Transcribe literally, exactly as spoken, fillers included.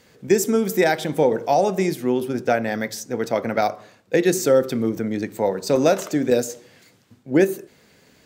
This moves the action forward. All of these rules with dynamics that we're talking about, they just serve to move the music forward. So let's do this with